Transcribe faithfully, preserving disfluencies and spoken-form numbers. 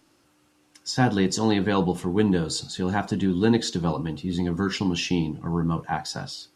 Sadly, it's only available for Windows, so you'll have to do Linux development using a virtual machine or remote access.